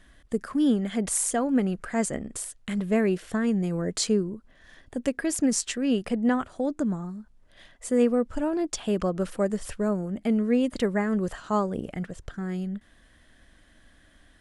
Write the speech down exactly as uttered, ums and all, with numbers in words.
The Queen had so many presents, and very fine they were too, that the Christmas tree could not hold them all. So they were put on a table before the throne and wreathed around with holly and with pine.